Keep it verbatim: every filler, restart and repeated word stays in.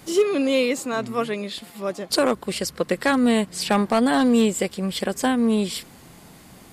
Zimniej jest na dworze niż w wodzie. Co roku się spotykamy z szampanami, z jakimiś racami,